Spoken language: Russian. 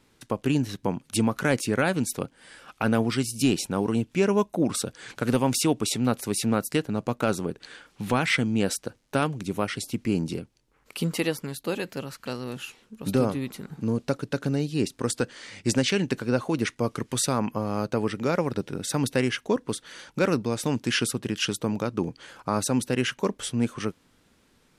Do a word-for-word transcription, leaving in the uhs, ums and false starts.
По принципам демократии и равенства она уже здесь, на уровне первого курса, когда вам всего по семнадцать-восемнадцать лет, она показывает ваше место там, где ваша стипендия. Какие интересные истории ты рассказываешь. Просто да, удивительно. Ну так, так она и есть. Просто изначально ты, когда ходишь по корпусам а, того же Гарварда, ты, самый старейший корпус, Гарвард был основан в тысяча шестьсот тридцать шестом году, а самый старейший корпус, у них уже